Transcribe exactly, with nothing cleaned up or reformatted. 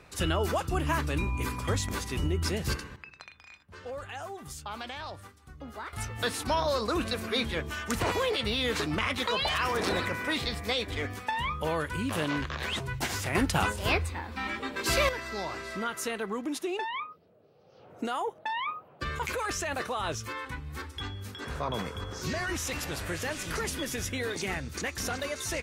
To know what would happen if Christmas didn't exist. Or elves. I'm an elf. What? A small, elusive creature with pointed ears and magical powers and a capricious nature. Or even Santa. Santa? Santa Claus. Not Santa Rubenstein? No? Of course Santa Claus. Follow me. Merry Sixmas presents Christmas is Here Again, next Sunday at six.